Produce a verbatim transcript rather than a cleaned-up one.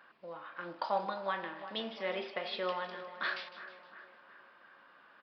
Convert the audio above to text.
!wah! uncommon one ah means very special one ah